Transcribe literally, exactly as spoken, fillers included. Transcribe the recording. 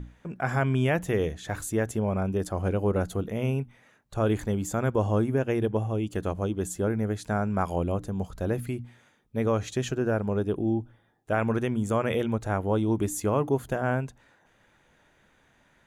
اهمیت شخصیتی مانند طاهر قرةالعین، تاریخ نویسان بهایی و غیر بهایی کتاب‌های بسیاری نوشتند، مقالات مختلفی نگاشته شده در مورد او، در مورد میزان علم و تقوای او بسیار گفته‌اند.